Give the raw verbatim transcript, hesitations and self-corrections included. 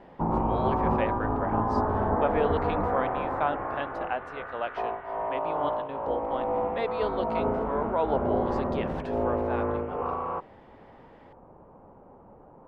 all of your favourite brands. Whether you're looking for a new fountain pen to add to your collection, maybe you want a new ballpoint, maybe you're looking for a rollerball as a gift for a family member.